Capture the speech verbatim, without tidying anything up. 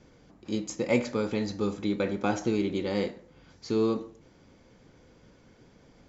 it's the ex boyfriend's birthday but he passed away already right so